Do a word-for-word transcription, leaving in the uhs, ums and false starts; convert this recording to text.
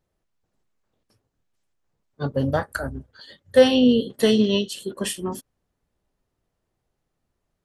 É bem bacana. Tem, tem gente que costuma